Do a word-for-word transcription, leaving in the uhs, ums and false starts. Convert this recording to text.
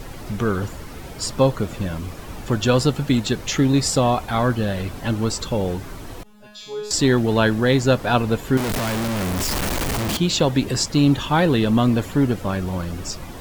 birth, spoke of him. For Joseph of Egypt truly saw our day, and was told, A choice seer will I raise up out of the fruit of thy loins, and he shall be esteemed highly among the fruit of thy loins.